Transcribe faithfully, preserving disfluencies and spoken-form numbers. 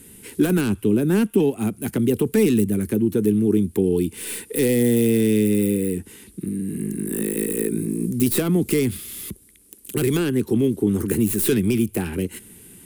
La NATO, la NATO ha, ha cambiato pelle dalla caduta del muro in poi. Eh, eh, diciamo che rimane comunque un'organizzazione militare